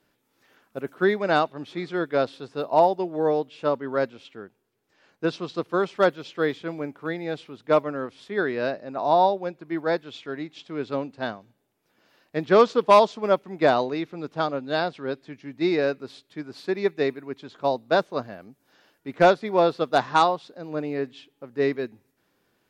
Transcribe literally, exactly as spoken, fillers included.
A decree went out from Caesar Augustus that all the world shall be registered. This was the first registration when Quirinius was governor of Syria, and all went to be registered, each to his own town. And Joseph also went up from Galilee, from the town of Nazareth to Judea, to the city of David, which is called Bethlehem, because he was of the house and lineage of David.